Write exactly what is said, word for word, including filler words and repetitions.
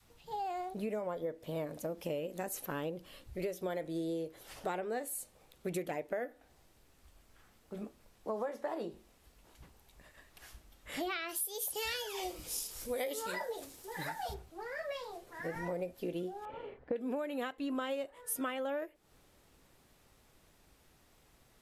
Pants. You don't want your pants. Okay, that's fine. You just want to be bottomless with your diaper? Well, where's Betty? Yeah, she's standing. Where is she? Mommy, mommy, mommy, mommy. Good morning, cutie. Mommy. Good morning, happy my smiler.